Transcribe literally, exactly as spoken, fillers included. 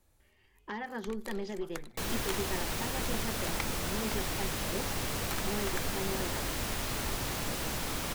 Ara resulta més evident, i tot i que l'Espanya que ja sabem no és l'Espanya que és, no és l'Espanya de l'ara.